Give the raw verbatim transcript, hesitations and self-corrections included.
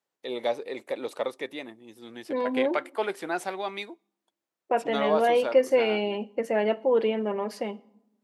el gas, el, los carros que tienen. Y uno dice, ¿para qué, ¿para qué coleccionas algo, amigo? Para si no tenerlo ahí usar, que, o sea, se, que se vaya pudriendo, no sé.